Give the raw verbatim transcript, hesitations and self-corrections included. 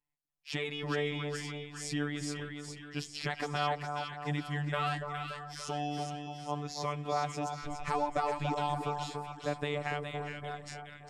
Shady Rays, seriously, just check them out. And if you're not sold on the sunglasses, how about the offers that they have?